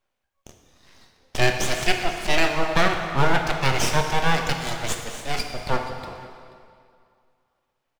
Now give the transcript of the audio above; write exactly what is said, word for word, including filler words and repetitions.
Και η ψυχή του θλίβουνε όλο και περισσότερο για τις δυστυχίες του τόπου του.